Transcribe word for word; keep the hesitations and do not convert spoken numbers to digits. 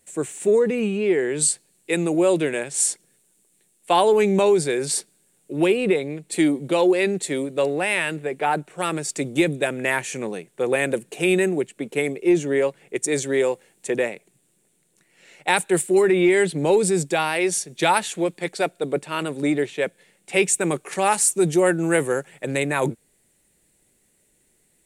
for forty years in the wilderness, following Moses, waiting to go into the land that God promised to give them nationally, the land of Canaan, which became Israel. It's Israel today. After forty years, Moses dies. Joshua picks up the baton of leadership, takes them across the Jordan River, and they now